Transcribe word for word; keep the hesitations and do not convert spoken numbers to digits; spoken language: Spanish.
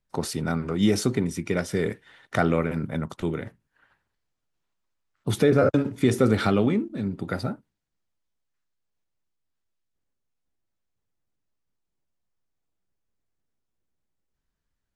cocinando. Y eso que ni siquiera hace calor en, en octubre. ¿Ustedes hacen fiestas de Halloween en tu casa?